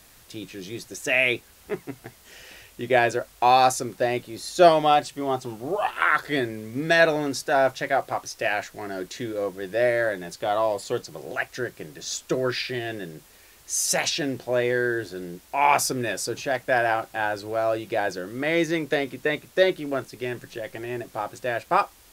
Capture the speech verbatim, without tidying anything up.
teachers used to say. You guys are awesome. Thank you so much. If you want some rock and metal and stuff, check out Papa Stash one oh two over there. And it's got all sorts of electric and distortion and session players and awesomeness. So check that out as well. You guys are amazing. Thank you, thank you, thank you once again for checking in at Papa Stash Pop.